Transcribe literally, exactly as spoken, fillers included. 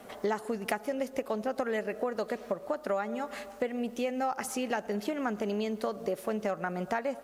La adjudicación de este contrato, les recuerdo que es por cuatro años, permitiendo así la atención y mantenimiento de fuentes ornamentales